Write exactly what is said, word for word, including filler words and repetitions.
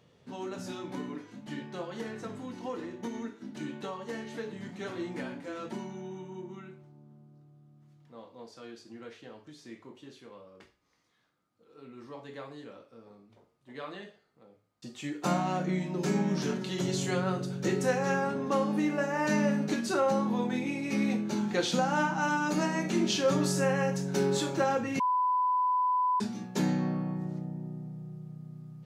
Trop la semoule, tutoriel ça me fout trop les boules. Tutoriel je fais du curling à Kaboul. Non, non sérieux c'est nul à chier, en plus c'est copié sur euh, le joueur des garnis là, euh, du Garnier ouais. Si tu as une rougeur qui suinte et tellement vilaine que t'en vomis, cache-la avec une chaussette sur ta bille.